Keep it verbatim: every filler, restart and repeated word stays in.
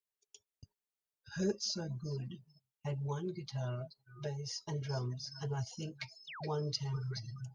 Hurts So Good had one guitar, bass and drums and I think one tambourine.